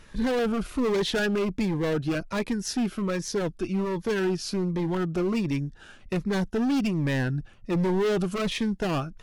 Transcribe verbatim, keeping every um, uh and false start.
However foolish I may be, Rodya, I can see for myself that you will very soon be one of the leading, if not the leading man, in the world of Russian thought.